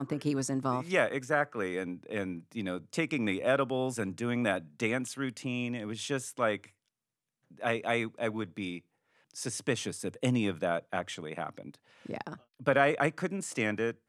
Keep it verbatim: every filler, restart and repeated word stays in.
don't think he was involved. Yeah, exactly. And, and you know, taking the edibles and doing that dance routine, it was just like, I, I, I would be suspicious if any of that actually happened. Yeah. But I, I couldn't stand it.